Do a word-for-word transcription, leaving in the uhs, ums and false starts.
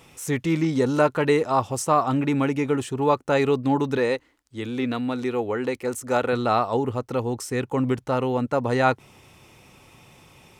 ಸಿಟಿಲಿ ಎಲ್ಲಾ ಕಡೆ ಆ ಹೊಸ ಅಂಗ್ಡಿ ಮಳಿಗೆಗಳು ಶುರುವಾಗ್ತಾ ಇರೋದ್ ನೋಡುದ್ರೆ ಎಲ್ಲಿ ನಮ್ಮಲ್ಲಿರೋ ಒಳ್ಳೆ ಕೆಲ್ಸ್ಗಾರ್ರೆಲ್ಲ ಅವ್ರ್ ಹತ್ರ ಹೋಗ್ ಸೇರ್ಕೊಂಡ್ಬಿಡ್ತಾರೋ ಅಂತ ಭಯ ಆಗ್ತಿದೆ.